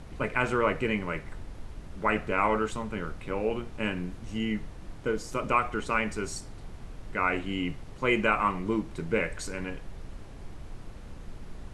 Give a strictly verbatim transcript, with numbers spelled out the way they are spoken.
like as they're like getting like wiped out or something or killed, and he, the Doctor Scientist guy, he played that on loop to Bix, and it